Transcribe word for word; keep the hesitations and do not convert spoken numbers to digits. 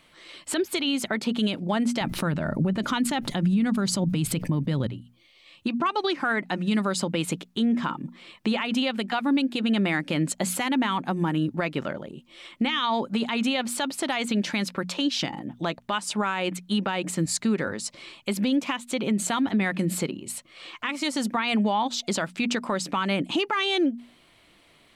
Some cities are taking it one step further with the concept of universal basic mobility. You've probably heard of universal basic income, the idea of the government giving Americans a set amount of money regularly. Now, the idea of subsidizing transportation, like bus rides, e-bikes, and scooters, is being tested in some American cities. Axios' Brian Walsh is our future correspondent. Hey, Brian.